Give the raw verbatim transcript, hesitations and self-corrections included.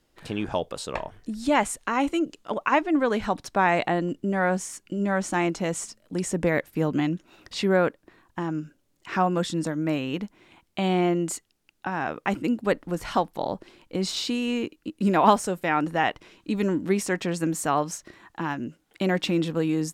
Can you help us at all? Yes, I think oh, I've been really helped by a neuros, neuroscientist, Lisa Barrett Fieldman. She wrote um, How Emotions Are Made. And uh, I think what was helpful is she, you know, also found that even researchers themselves um, interchangeably use